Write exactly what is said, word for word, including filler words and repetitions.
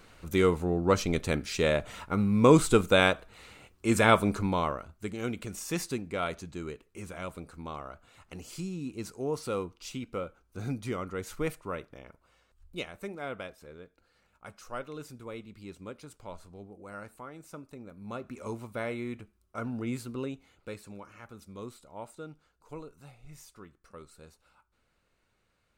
of the overall rushing attempt share, and most of that is Alvin Kamara. The only consistent guy to do it is Alvin Kamara, and he is also cheaper than DeAndre Swift right now. Yeah, I think that about says it. I try to listen to A D P as much as possible, but where I find something that might be overvalued unreasonably based on what happens most often, call it the history process.